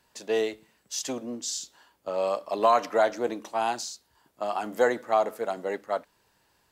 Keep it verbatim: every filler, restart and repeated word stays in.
Today, students, uh, a large graduating class, uh, I'm very proud of it. I'm very proud.